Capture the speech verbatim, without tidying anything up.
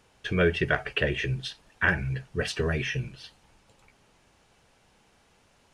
automotive applications, and restorations.